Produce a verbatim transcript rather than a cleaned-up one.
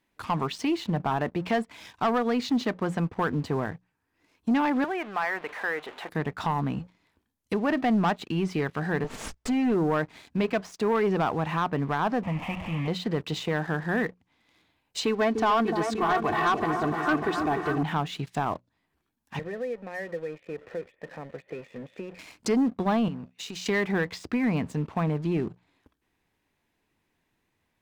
conversation about it because our relationship was important to her. You know, I really admired the courage it took her to call me. It would have been much easier for her to stew or make up stories about what happened rather than take the initiative to share her hurt. She went on to describe what happened from her perspective and how she felt. I really admired the way she approached the conversation. She didn't blame. She shared her experience and point of view.